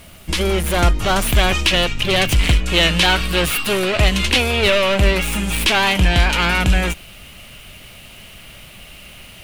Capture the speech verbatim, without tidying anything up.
Dieser Bastard krepiert, hier Nacht wirst du N P O, höchstens deine Arme.